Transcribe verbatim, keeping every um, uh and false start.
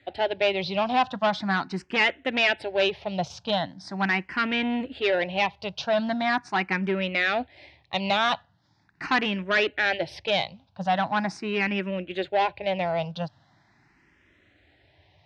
I'll tell the bathers, you don't have to brush them out. Just get the mats away from the skin. So when I come in here and have to trim the mats like I'm doing now, I'm not cutting right on the skin because I don't want to see any of them when you're just walking in there and just